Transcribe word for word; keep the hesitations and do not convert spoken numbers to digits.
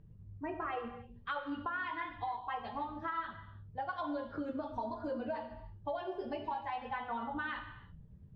ไม่ไปเอาอีป้านั่นออกไปจากห้องข้างแล้วก็เอาเงินคืนของเมื่อคืนมาด้วยเพราะว่ารู้สึกไม่พอใจในการนอนมากๆ